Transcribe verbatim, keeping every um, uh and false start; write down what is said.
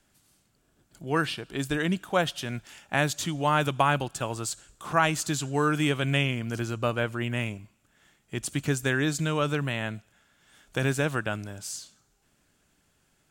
Worship. Is there any question as to why the Bible tells us Christ is worthy of a name that is above every name? It's because there is no other man that has ever done this.